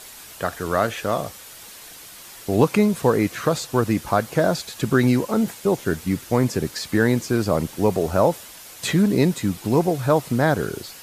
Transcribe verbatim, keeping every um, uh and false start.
Doctor Raj Shah. Looking for a trustworthy podcast to bring you unfiltered viewpoints and experiences on global health? Tune into Global Health Matters,